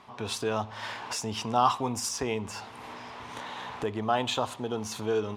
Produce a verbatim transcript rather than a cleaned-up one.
bist, der es nicht nach uns sehnt, der Gemeinschaft mit uns will. Und